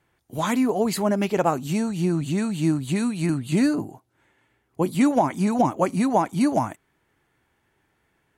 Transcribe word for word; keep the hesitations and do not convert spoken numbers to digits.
Why do you always want to make it about you, you, you, you, you, you, you? What you want, you want. What you want, you want.